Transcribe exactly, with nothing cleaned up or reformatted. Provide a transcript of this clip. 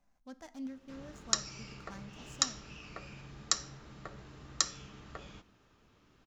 What the interview was like with the client itself.